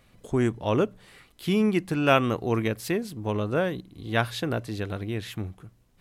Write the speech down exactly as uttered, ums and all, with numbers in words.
qo'yib olib, keyingi tillarni o'rgatsangiz, bolada yaxshi natijalarga erishish mumkin.